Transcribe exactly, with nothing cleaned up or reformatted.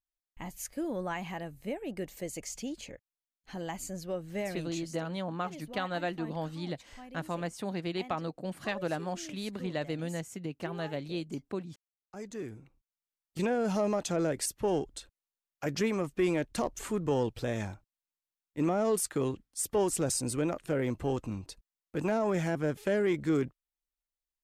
At school, I had a very good physics teacher. Février dernier, en marge du carnaval de Granville, information révélée par nos confrères de la Manche Libre, il avait menacé des carnavaliers et des policiers. I do. You know how much I like sport. I dream of being a top football player. In my old school, sports lessons were not very important, but now we have a very good